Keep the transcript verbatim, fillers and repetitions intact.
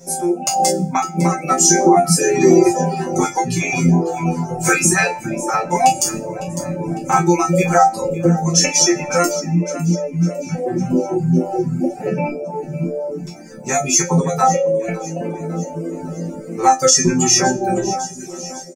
Mas não chegou a ser foi pouquinho. Fez rap, álbum, álbum vibrato, o time cheio Ja mi się podoba ta lata siedemdziesiąte.